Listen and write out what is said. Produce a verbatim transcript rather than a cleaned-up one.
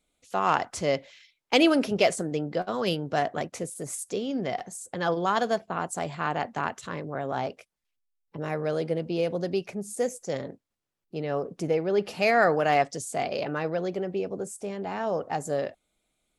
thought to, anyone can get something going, but like to sustain this. And a lot of the thoughts I had at that time were like, am I really going to be able to be consistent? You know, do they really care what I have to say? Am I really going to be able to stand out as a,